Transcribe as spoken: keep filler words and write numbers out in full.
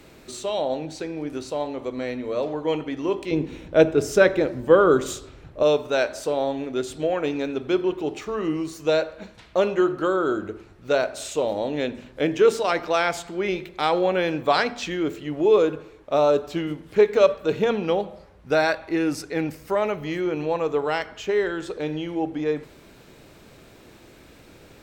Song, Sing We the Song of Emmanuel. We're going to be looking at the second verse of that song this morning and the biblical truths that undergird that song. And, and just like last week, I want to invite you, if you would, uh, to pick up the hymnal that is in front of you in one of the rack chairs, and you will be able